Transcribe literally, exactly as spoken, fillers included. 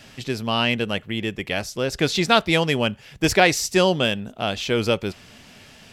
changed his mind and like redid the guest list, because she's not the only one. This guy Stillman uh, shows up as